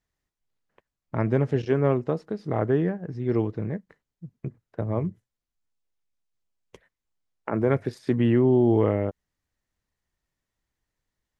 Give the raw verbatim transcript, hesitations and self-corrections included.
عندنا في الجنرال تاسكس العادية زيرو بوتلنيك. تمام. عندنا في السي بي يو